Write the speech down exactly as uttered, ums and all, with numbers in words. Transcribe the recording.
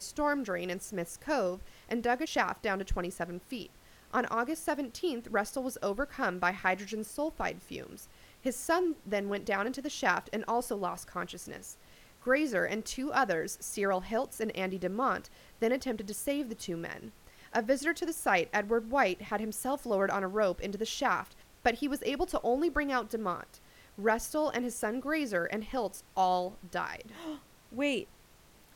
storm drain in Smith's Cove and dug a shaft down to twenty-seven feet. On August seventeenth, Restall was overcome by hydrogen sulfide fumes. His son then went down into the shaft and also lost consciousness. Grazer and two others, Cyril Hiltz and Andy DeMont, then attempted to save the two men. A visitor to the site, Edward White, had himself lowered on a rope into the shaft, but he was able to only bring out DeMont. Restall and his son Grazer and Hiltz all died. Wait,